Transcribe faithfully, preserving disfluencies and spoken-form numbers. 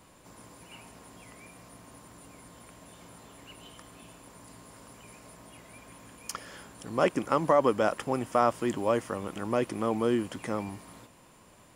They're making, I'm probably about twenty-five feet away from it, and they're making no move to come